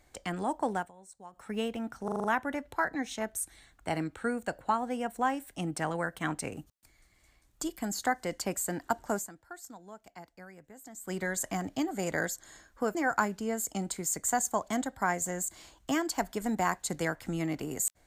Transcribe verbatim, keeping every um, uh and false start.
and local levels while creating collaborative partnerships that improve the quality of life in Delaware County. Deconstructed takes an up-close and personal look at area business leaders and innovators who have their ideas into successful enterprises and have given back to their communities.